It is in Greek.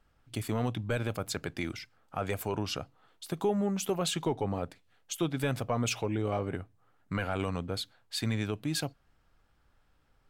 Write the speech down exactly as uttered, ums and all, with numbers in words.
Και θυμάμαι ότι μπέρδευα τις επετείους. Αδιαφορούσα. Στεκόμουν στο βασικό κομμάτι, στο ότι δεν θα πάμε σχολείο αύριο. Μεγαλώνοντας, συνειδητοποίησα